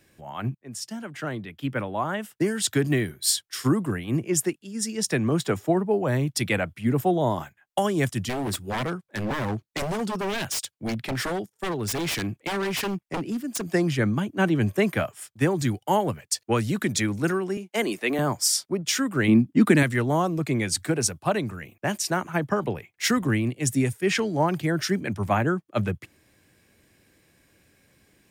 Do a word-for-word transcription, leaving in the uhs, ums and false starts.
on, instead of trying to keep it alive, there's good news. TruGreen is the easiest and most affordable way to get a beautiful lawn. All you have to do is water and mow, and they'll do the rest. Weed control, fertilization, aeration, and even some things you might not even think of. They'll do all of it, while you can do literally anything else. With TruGreen, you can have your lawn looking as good as a putting green. That's not hyperbole. TruGreen is the official lawn care treatment provider of the